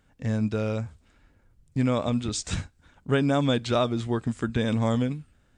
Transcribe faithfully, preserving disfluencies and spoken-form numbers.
And, uh, you know, I'm just, right now my job is working for Dan Harmon.